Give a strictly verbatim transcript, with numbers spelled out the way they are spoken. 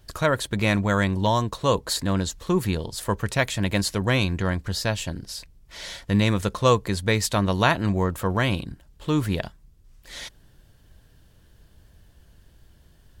Clerics began wearing long cloaks known as pluvials for protection against the rain during processions. The name of the cloak is based on the Latin word for rain, pluvia.